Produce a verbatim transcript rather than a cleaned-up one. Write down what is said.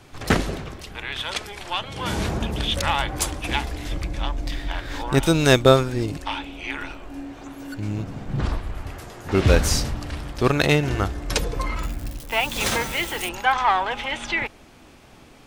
Mě to nebaví. Hm. Blbec. Turn in. Thank you for visiting the Hall of History.